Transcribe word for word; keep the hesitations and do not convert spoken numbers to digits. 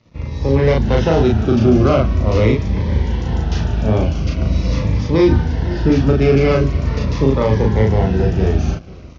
Pumila pa siya with Tundura. Okay. Oh. Suede. Suede material. two thousand five hundred guys.